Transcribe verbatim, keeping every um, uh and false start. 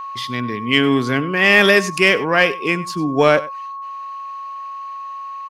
in the news. And man, let's get right into what